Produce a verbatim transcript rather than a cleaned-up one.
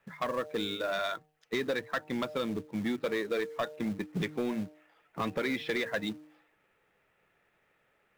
يحرك يقدر يتحكم مثلا بالكمبيوتر، يقدر يتحكم بالتليفون عن طريق الشريحه دي.